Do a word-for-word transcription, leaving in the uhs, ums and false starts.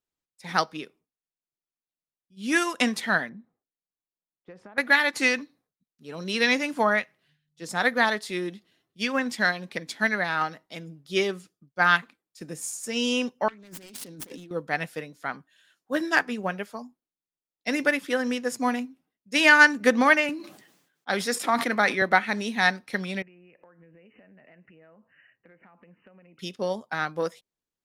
to help you. You, in turn, just out of gratitude, you don't need anything for it, just out of gratitude, you, in turn, can turn around and give back to the same organizations that you are benefiting from. Wouldn't that be wonderful? Anybody feeling me this morning? Dion, good morning. I was just talking about your Bahanihan community organization at N P O that is helping so many people, uh, both